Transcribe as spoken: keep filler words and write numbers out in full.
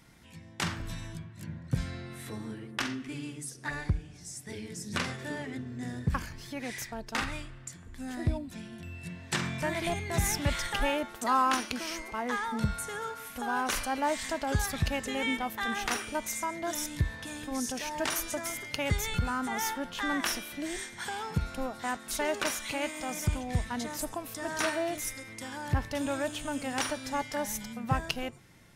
Ach, hier geht's weiter. Entschuldigung. Dein Erlebnis mit Kate war gespalten. Du warst erleichtert, als du Kate lebend auf dem Schrottplatz fandest. Du unterstütztest Kates Plan, aus Richmond zu fliehen. Du erzähltest Kate, dass du eine Zukunft mit dir willst. Nachdem du Richmond gerettet hattest, war Kate